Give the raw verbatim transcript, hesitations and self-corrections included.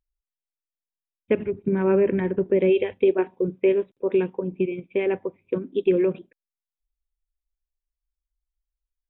Se aproximaba a Bernardo Pereira de Vasconcelos por la coincidencia de la posición ideológica.